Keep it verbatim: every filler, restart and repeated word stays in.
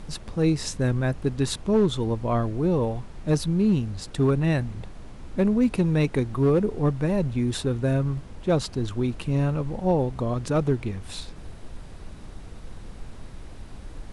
has placed them at the disposal of our will as means to an end, and we can make a good or bad use of them just as we can of all God's other gifts.